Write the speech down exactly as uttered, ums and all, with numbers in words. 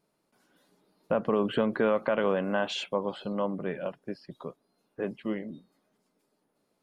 La producción quedó a cargo de Nash bajo su nombre artístico The Dream.